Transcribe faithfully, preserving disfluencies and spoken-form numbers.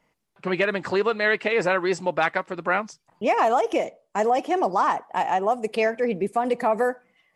Can we get him in Cleveland, Mary Kay? Is that a reasonable backup for the Browns? Yeah, I like it. I like him a lot. I, I love the character. He'd be fun to cover.